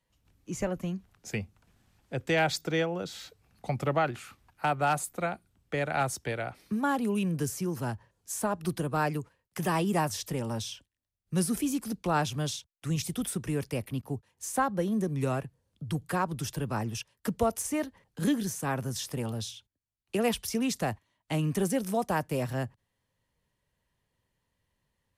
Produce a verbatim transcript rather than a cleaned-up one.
Isso ela tem? Sim. Até às estrelas com trabalhos. Ad astra per aspera. Mário Lino da Silva sabe do trabalho que dá a ir às estrelas. Mas o físico de plasmas do Instituto Superior Técnico sabe ainda melhor do cabo dos trabalhos, que pode ser regressar das estrelas. Ele é especialista em trazer de volta à Terra